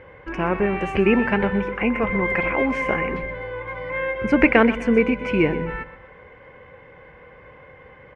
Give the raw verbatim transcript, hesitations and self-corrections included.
habe. Und das Leben kann doch nicht einfach nur grau sein. Und so begann ich zu meditieren.